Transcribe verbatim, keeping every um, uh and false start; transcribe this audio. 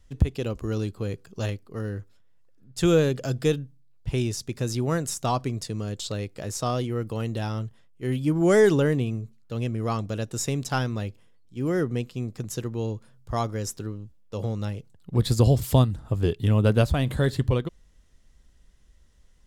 pick it up really quick, like, or to a, a good pace, because you weren't stopping too much. Like, I saw you were going down. You're, you were learning, don't get me wrong, but at the same time, like, you were making considerable progress through the whole night. Which is the whole fun of it. You know, that that's why I encourage people, like,